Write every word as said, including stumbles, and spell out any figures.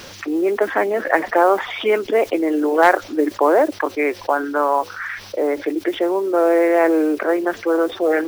quinientos años ha estado siempre en el lugar del poder, porque cuando eh, Felipe segundo era el rey más poderoso del